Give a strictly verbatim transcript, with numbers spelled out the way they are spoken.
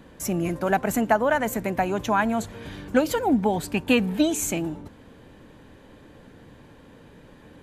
La presentadora de setenta y ocho años lo hizo en un bosque que dicen